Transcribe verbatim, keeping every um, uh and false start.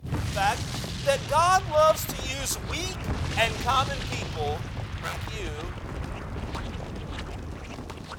The fact that God loves to use weak and common people like you